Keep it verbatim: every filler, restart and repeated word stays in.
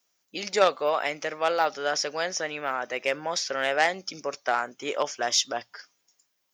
Il gioco è intervallato da sequenze animate che mostrano eventi importanti o flashback.